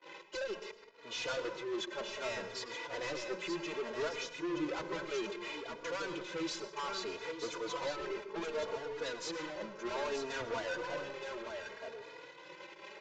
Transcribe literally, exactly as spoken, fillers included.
He shouted through his cut hands, and as the fugitive rushed through the upper gate, he turned to face the posse, which was already pulling up the fence and drawing their wire cutter.